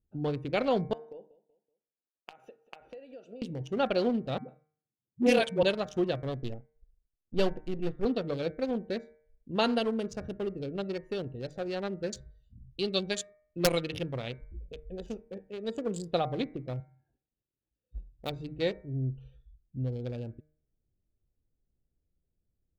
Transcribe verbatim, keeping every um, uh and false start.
modificarla un poco, hacer, hacer ellos mismos una pregunta y responder la suya propia. Y, aunque, y les preguntes lo que les preguntes, mandan un mensaje político en una dirección que ya sabían antes y entonces lo redirigen por ahí. En eso, en eso consiste la política. Así que no veo que la hayan pillado.